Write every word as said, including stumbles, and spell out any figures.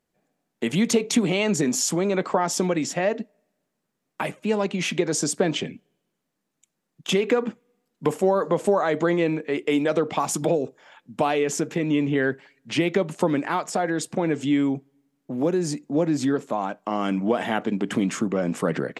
If you take two hands and swing it across somebody's head, I feel like you should get a suspension. Jacob, before before I bring in a, another possible bias opinion here, Jacob, from an outsider's point of view, what is what is your thought on what happened between Trouba and Frederick?